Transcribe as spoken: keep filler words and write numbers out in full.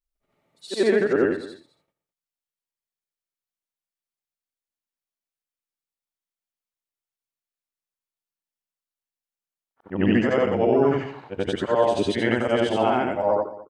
Citrus. You'll be cutting board that's across the center fence line or